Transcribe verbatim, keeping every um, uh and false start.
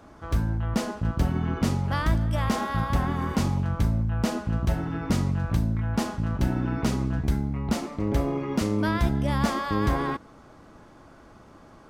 My God.